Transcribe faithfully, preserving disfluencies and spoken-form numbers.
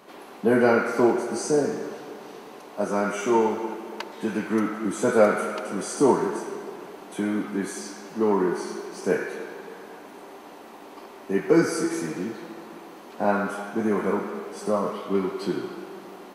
no doubt thought the same, as I'm sure did the group who set out to restore it to this glorious state. They both succeeded, and with your help, Start will too.